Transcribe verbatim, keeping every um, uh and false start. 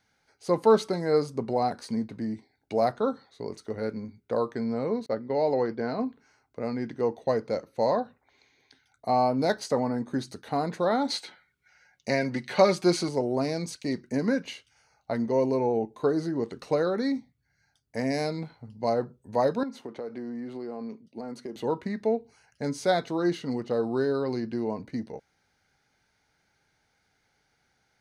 So first thing is the blacks need to be blacker. So let's go ahead and darken those. I can go all the way down, but I don't need to go quite that far. Uh, next, I want to increase the contrast. And because this is a landscape image, I can go a little crazy with the clarity and vib vibrance, which I do usually on landscapes or people, and saturation, which I rarely do on people.